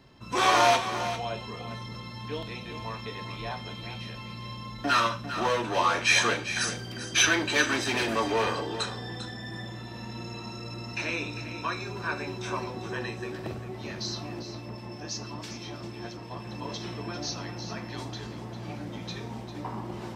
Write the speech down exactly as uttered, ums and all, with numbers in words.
Wide growth. Building new market in the Yapman region. Now, worldwide shrinks. Shrink everything in the world. Hey, are you having trouble with anything? Yes, yes. This coffee shop has blocked most of the websites I go to, even YouTube.